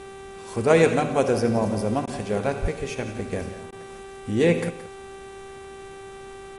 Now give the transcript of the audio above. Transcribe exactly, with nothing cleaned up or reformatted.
خدایا من بعد از امام زمان خجالت بکشم بگم یک